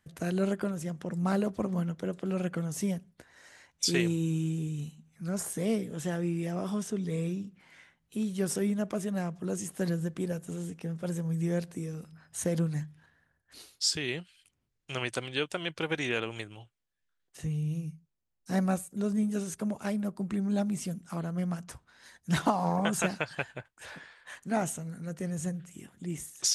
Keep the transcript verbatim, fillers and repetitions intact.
Todas lo reconocían por malo o por bueno, pero pues lo reconocían. Sí, Y no sé, o sea, vivía bajo su ley. Y yo soy una apasionada por las historias de piratas, así que me parece muy divertido ser una. sí. A mí también, yo también preferiría lo mismo. Sí. Además, los ninjas es como, ay, no cumplimos la misión, ahora me mato. No, o sea, no, eso no, no tiene sentido. Listo.